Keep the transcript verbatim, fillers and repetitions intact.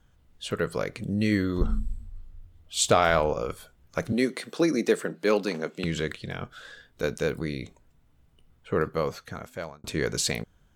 sort of like new style of like new, completely different building of music, you know, that, that we sort of both kind of fell into at the same